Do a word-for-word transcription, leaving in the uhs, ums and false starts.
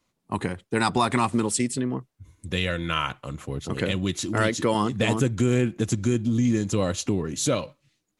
Okay. They're not blocking off middle seats anymore? They are not, unfortunately. Okay. And which, All right, which go on. That's go on. a good, that's a good lead into our story. So